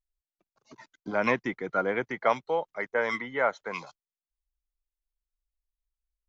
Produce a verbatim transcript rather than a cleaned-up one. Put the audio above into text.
Lanetik eta legetik kanpo, aitaren bila hasten da.